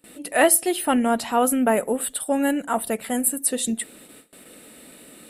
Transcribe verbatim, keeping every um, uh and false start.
Sie liegt östlich von Nordhausen bei Uftrungen auf der Grenze zwischen Thüringen und Sachsen.